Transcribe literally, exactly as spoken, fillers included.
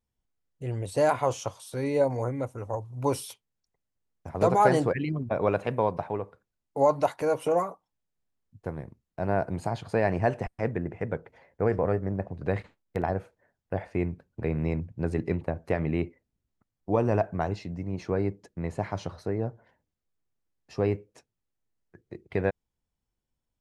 المساحة الشخصية مهمة في الحب. بص، حضرتك طبعا فاهم انت سؤالي ولا ولا تحب اوضحه لك؟ وضح كده بسرعة. تمام. انا المساحه الشخصيه يعني هل تحب اللي بيحبك اللي هو يبقى قريب منك وانت داخل عارف رايح فين جاي منين نازل امتى بتعمل ايه، ولا لا معلش اديني شويه مساحه شخصيه شويه كده.